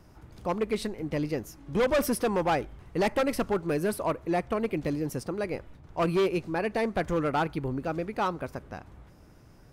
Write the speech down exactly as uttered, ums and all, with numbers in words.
communication intelligence, global system mobile, electronic support measures और electronic intelligence system लगे और ये एक मैरीटाइम पेट्रोल रडार की भूमिका में भी काम कर सकता है।